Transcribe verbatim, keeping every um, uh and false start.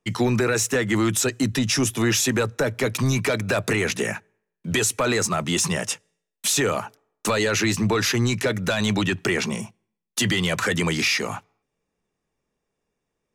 Секунды растягиваются, и ты чувствуешь себя так, как никогда прежде. Бесполезно объяснять. Все, твоя жизнь больше никогда не будет прежней. Тебе необходимо еще.